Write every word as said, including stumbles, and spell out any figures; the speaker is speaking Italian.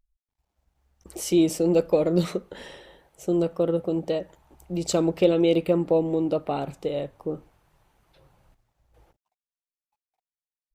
Sì, sono d'accordo, sono d'accordo con te. Diciamo che l'America è un po' un mondo a parte, ecco.